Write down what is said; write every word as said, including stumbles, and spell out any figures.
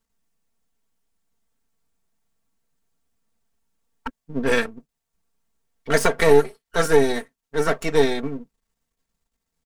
De, esa que es de, es de aquí de,